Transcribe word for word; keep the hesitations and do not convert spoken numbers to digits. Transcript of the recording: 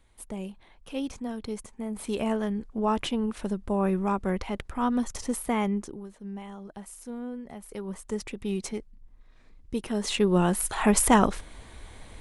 Day, Kate noticed Nancy Ellen watching for the boy Robert had promised to send with the mail as soon as it was distributed, because she was herself